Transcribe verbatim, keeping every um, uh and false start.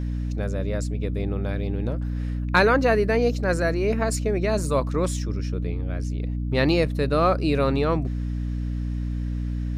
نظریه هست میگه بین النهرین و اینا. الان جدیدن یک نظریه هست که میگه از زاگرس شروع شده این قضیه، یعنی ابتدا ایرانیان